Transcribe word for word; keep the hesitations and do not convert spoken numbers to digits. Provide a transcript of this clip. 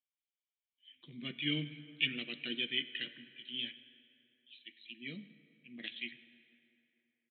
Combatió en la batalla de Carpintería y se exilió en Brasil.